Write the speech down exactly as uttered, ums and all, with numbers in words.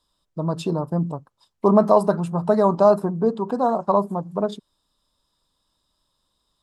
لما تشيلها، فهمتك. طول ما انت قصدك مش محتاجها وانت قاعد في البيت وكده، لا خلاص ما تبلاش.